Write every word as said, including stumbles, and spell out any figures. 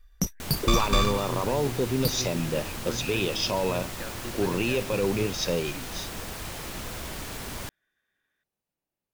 Quan en la revolta d'una senda es veia sola, corria per a unir-se a ells.